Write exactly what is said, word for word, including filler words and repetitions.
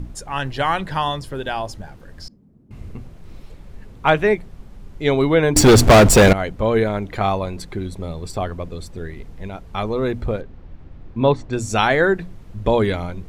on John Collins for the Dallas Mavericks? I think, you know, we went into this pod saying, all right, Bojan, Collins, Kuzma, let's talk about those three. And I, I literally put most desired Bojan,